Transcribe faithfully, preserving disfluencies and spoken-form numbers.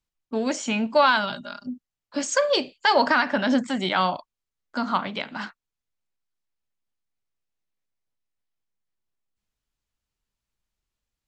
独行惯了的，可所以在我看来，可能是自己要更好一点吧。